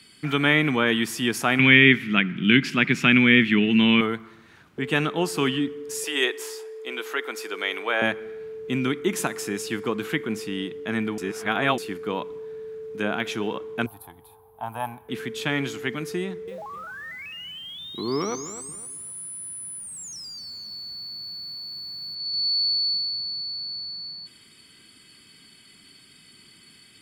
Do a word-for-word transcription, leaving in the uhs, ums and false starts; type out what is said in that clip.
domain where you see a sine wave, like looks like a sine wave, you all know. We can also see it in the frequency domain where in the x-axis you've got the frequency and in the y-axis you've got the actual amplitude. And then if we change the frequency, whoop,